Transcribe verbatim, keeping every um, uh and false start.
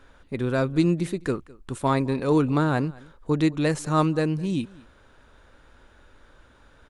It would have been difficult to find an old man who did less harm than he.